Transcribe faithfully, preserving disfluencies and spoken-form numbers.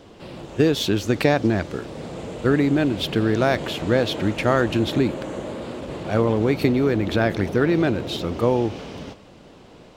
This is the Catnapper. thirty minutes to relax, rest, recharge, and sleep. I will awaken you in exactly thirty minutes, so go